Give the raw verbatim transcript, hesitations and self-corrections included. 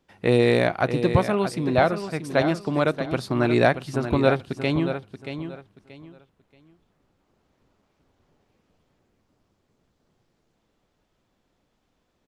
Eh, ¿a ti te pasa algo similar? O sea, ¿extrañas cómo era tu personalidad quizás cuando eras pequeño?